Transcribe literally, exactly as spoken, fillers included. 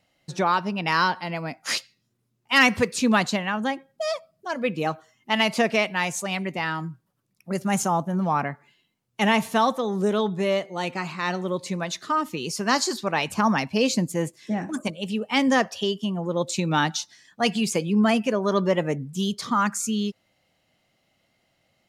dropping it out and it went, and I put too much in it. I was like, eh, not a big deal. And I took it and I slammed it down with my salt in the water. And I felt a little bit like I had a little too much coffee. So that's just what I tell my patients is, yeah. listen, if you end up taking a little too much, like you said, you might get a little bit of a detoxy